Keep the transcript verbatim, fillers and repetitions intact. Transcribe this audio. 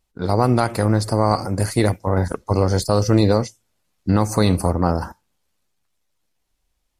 La banda, que aún estaba de gira por, por los Estados Unidos, no fue informada.